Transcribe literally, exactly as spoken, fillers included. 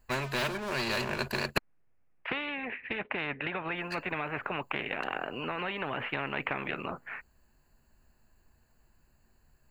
algo y ahí me la tenía. Sí, sí, es que League of Legends no tiene más, es como que uh, no, no hay innovación, no hay cambios, ¿no?